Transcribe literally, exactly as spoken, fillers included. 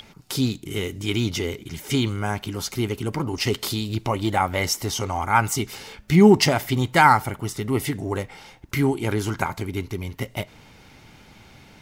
chi eh, dirige il film, chi lo scrive, chi lo produce e chi poi gli dà veste sonora. Anzi, più c'è affinità fra queste due figure, più il risultato evidentemente è